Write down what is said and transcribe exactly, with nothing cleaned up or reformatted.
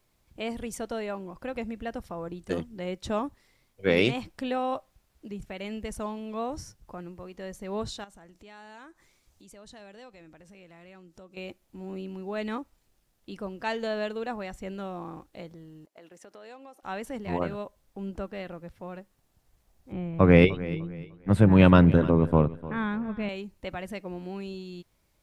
es risotto de hongos. Creo que es mi plato favorito, Sí. de hecho. Y Ok. mezclo diferentes hongos con un poquito de cebolla salteada y cebolla de verdeo, que me parece que le agrega un toque muy, muy bueno. Y con caldo de verduras voy haciendo el, el risotto de hongos. A veces le Bueno. agrego un toque de roquefort. Ok. Eh, Ok. No soy muy nada. amante del Roquefort. Ah, ok. ¿Te parece como muy